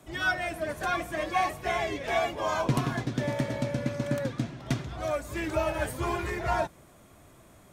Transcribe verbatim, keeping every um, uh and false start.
Soy celeste y tengo aguante. Yo sigo de su libertad.